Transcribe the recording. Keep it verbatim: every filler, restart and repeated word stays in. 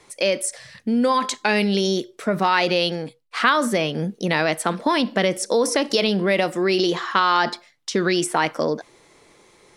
It's not only providing housing, you know, at some point, but it's also getting rid of really hard to recycle.